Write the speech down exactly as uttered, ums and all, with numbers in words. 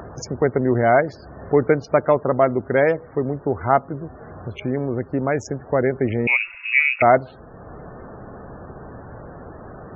cinquenta mil reais. Importante destacar o trabalho do CREA, que foi muito rápido. Nós tínhamos aqui mais de cento e quarenta engenheiros.